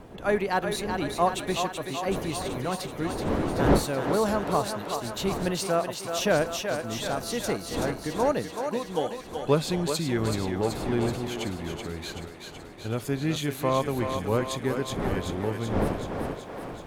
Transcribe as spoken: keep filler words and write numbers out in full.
Odie Adamson, the Archbishop of the Atheists United Group, and Sir Wilhelm Parsonage, the Chief Minister of the Church of New South City. So, good morning. Good morning. Blessings to you and your lovely little studio, Grayson. And if it is your father, we can work together to create a loving world.